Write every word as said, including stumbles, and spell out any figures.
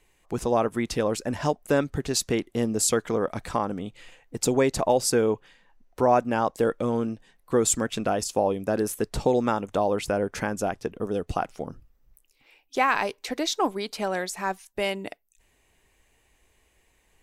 with a lot of retailers and help them participate in the circular economy. It's a way to also broaden out their own gross merchandise volume. That is the total amount of dollars that are transacted over their platform. Yeah, I, traditional retailers have been